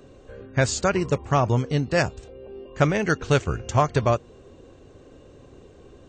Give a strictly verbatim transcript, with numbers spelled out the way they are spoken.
has studied the problem in depth. Commander Clifford talked about